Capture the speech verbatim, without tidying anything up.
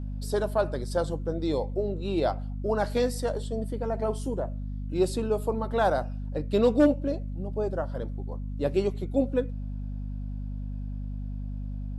hacer falta que sea suspendido un guía, una agencia, eso significa la clausura. Y decirlo de forma clara, el que no cumple no puede trabajar en Pucón. Y aquellos que cumplen